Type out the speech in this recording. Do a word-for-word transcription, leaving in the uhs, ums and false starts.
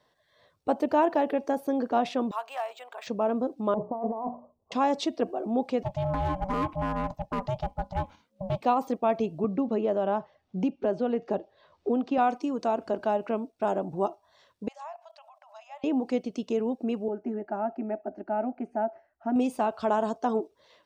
पत्रकार कार्यकर्ता संघ का संभागीय आयोजन का शुभारंभ। मासावा छायाचित्र पर मुख्य अतिथि त्रिपाठी के पत्र विकास त्रिपाठी गुड्डू भैया द्वारा दीप प्रज्वलित कर उनकी आरती उतार कर कार्यक्रम प्रारंभ हुआ। विधायक पुत्र गुड्डू भैया ने मुख्य अतिथि के रूप में बोलते हुए कहा कि मैं पत्रकारों के साथ हमेशा खड़ा रहता हूं।